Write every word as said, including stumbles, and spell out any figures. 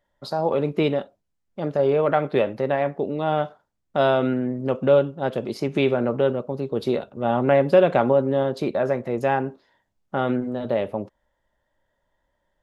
Xã hội LinkedIn ạ. Em thấy có đang tuyển, thế là em cũng ờ, ờm, nộp đơn, à, chuẩn bị xê vê và nộp đơn vào công ty của chị ạ. Và hôm nay em rất là cảm ơn ờ, chị đã dành thời gian ờm, để phỏng